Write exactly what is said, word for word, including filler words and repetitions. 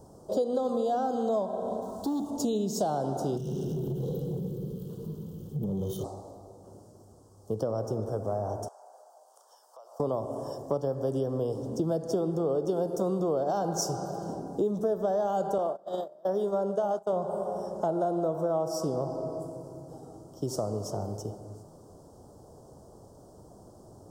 Che nomi hanno tutti i santi? Non lo so. Mi trovate impreparato. Qualcuno potrebbe dirmi, ti metti un due, ti metto un due, anzi, impreparato e rimandato all'anno prossimo. Chi sono i santi?